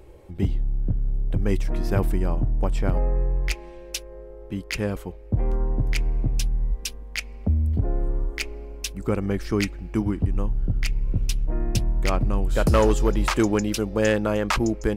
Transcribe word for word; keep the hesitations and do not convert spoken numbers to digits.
B. The Matrix is out for y'all. Watch out. Be careful. You gotta make sure you can do it, you know? God knows. God knows what he's doing even when I am pooping.